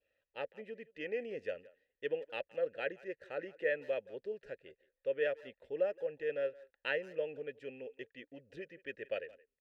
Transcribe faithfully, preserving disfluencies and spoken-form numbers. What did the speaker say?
আপনি যদি টেনে নিয়ে যান এবং আপনার গাড়িতে খালি ক্যান বা বোতল থাকে তবে আপনি খোলা কন্টেইনার আইন লঙ্ঘনের জন্য একটি উদ্ধৃতি পেতে পারেন।